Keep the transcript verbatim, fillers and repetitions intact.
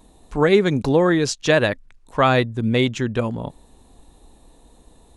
"Brave and glorious Jeddak," cried the major domo.